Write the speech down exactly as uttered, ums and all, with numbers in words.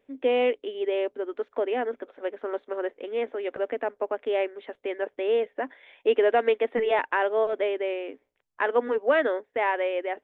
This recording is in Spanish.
skincare y de productos coreanos, que tú sabes que son los mejores en eso. Yo creo que tampoco aquí hay muchas tiendas de esa, y creo también que sería algo de, de algo muy bueno, o sea, de, de